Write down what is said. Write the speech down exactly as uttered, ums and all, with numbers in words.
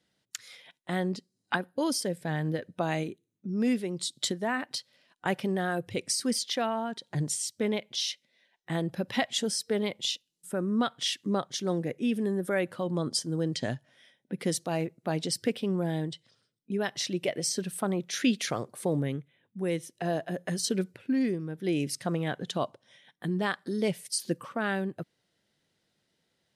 And I've also found that by moving t- to that, I can now pick Swiss chard and spinach and perpetual spinach for much, much longer, even in the very cold months in the winter, because by, by just picking round, you actually get this sort of funny tree trunk forming with a, a, a sort of plume of leaves coming out the top, and that lifts the crown of